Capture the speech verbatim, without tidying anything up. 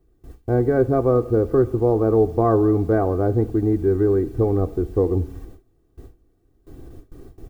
Uh, guys, how about, uh, first of all, that old barroom ballad? I think we need to really tone up this program.